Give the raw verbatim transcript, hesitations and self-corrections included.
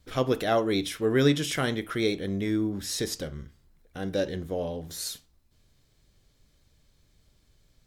public outreach, we're really just trying to create a new system, and that involves